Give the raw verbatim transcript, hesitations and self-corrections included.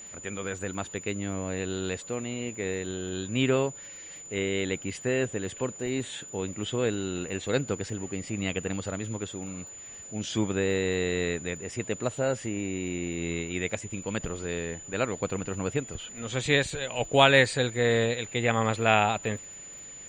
partiendo desde el más pequeño, el Stonic, el Niro, el X T, el Sportage o incluso el, el Sorento, que es el buque insignia que tenemos ahora mismo, que es un, un sub de, de, de siete plazas y, y de casi cinco metros de, de largo, cuatro metros novecientos. No sé si es o cuál es el que, el que llama más la atención.